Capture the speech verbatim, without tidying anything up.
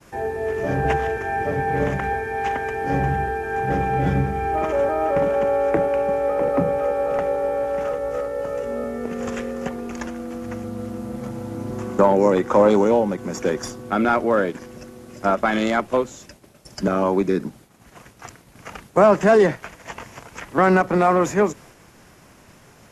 Don't worry, Corey. We all make mistakes. I'm not worried. Uh, find any outposts? No, we didn't. Well, I'll tell you, running up and down those hills